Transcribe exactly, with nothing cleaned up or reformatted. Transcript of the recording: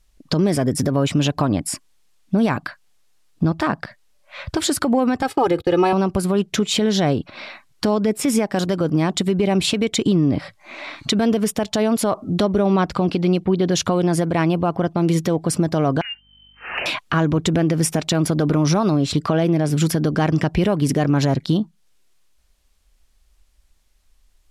To my zadecydowałyśmy, że koniec. No jak? No tak. To wszystko było metafory, które mają nam pozwolić czuć się lżej. To decyzja każdego dnia, czy wybieram siebie, czy innych. Czy będę wystarczająco dobrą matką, kiedy nie pójdę do szkoły na zebranie, bo akurat mam wizytę u kosmetologa? Albo czy będę wystarczająco dobrą żoną, jeśli kolejny raz wrzucę do garnka pierogi z garmażerki?